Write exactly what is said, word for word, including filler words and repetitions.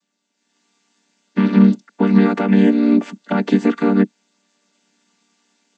Pues mira, también aquí cerca de